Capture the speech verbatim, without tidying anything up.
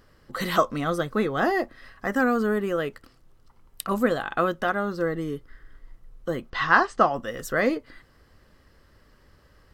could help me. I was like, wait, what? I thought I was already like over that. I would thought I was already like past all this, right?